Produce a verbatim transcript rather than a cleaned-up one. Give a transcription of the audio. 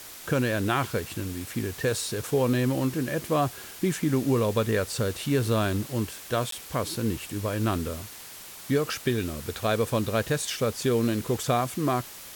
könne er nachrechnen, wie viele Tests er vornehme und in etwa, wie viele Urlauber derzeit hier seien, und das passe nicht übereinander. Jörg Spillner, Betreiber von drei Teststationen in Cuxhaven, mag